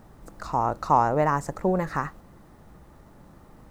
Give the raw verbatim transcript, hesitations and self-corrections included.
ขอขอเวลาสักครู่นะคะ